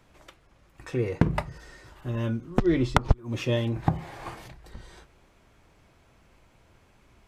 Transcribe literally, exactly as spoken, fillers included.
clear. Um, really simple little machine.